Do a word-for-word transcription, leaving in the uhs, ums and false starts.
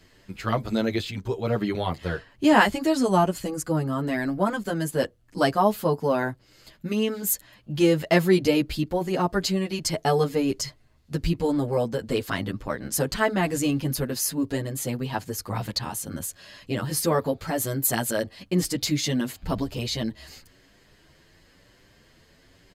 Trump, and then I guess you can put whatever you want there. Yeah, I think there's a lot of things going on there. And one of them is that, like all folklore, memes give everyday people the opportunity to elevate the people in the world that they find important. So Time Magazine can sort of swoop in and say we have this gravitas and this, you know, historical presence as an institution of publication.